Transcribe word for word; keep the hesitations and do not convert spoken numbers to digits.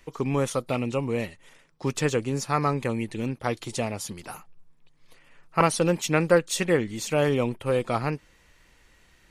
근무했었다는 점 외에 구체적인 사망 경위 등은 밝히지 않았습니다. 하마스는 지난달 칠일 이스라엘 영토에 가한